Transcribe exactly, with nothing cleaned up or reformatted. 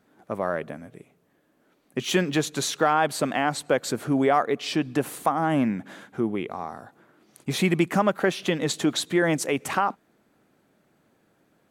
of our identity. It shouldn't just describe some aspects of who we are. It should define who we are. You see, to become a Christian is to experience a top